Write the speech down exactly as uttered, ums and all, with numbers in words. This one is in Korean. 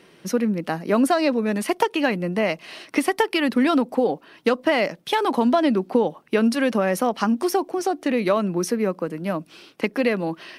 소리입니다. 영상에 보면은 세탁기가 있는데 그 세탁기를 돌려놓고 옆에 피아노 건반을 놓고 연주를 더해서 방구석 콘서트를 연 모습이었거든요. 댓글에 뭐